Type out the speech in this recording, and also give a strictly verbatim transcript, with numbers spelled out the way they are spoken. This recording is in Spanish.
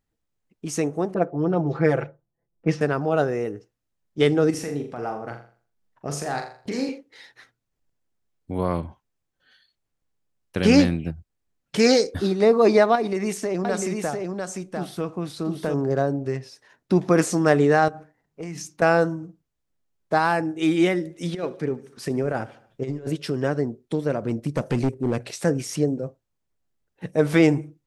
y se encuentra con una mujer que se enamora de él y él no dice ni palabra. O sea, ¿qué, Wow, qué, tremendo. qué? Y luego ella va y le dice en una cita, tus ojos son tan grandes, tu personalidad es tan, tan, y él, y yo, pero señora, él no ha dicho nada en toda la bendita película, ¿qué está diciendo? En fin.